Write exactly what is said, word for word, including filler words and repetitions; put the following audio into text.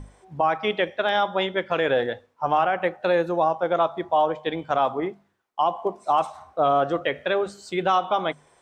बाकी ट्रैक्टर हैं आप वहीं पे खड़े रह गए। हमारा ट्रैक्टर है जो वहाँ पे अगर आपकी पावर स्टीयरिंग खराब हुई, आपको आप जो ट्रैक्टर है वो सीधा आपका